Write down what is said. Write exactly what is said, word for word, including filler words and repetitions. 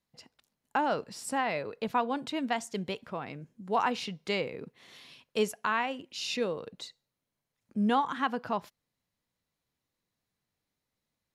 Oh, so if I want to invest in Bitcoin, what I should do is I should not have a coffee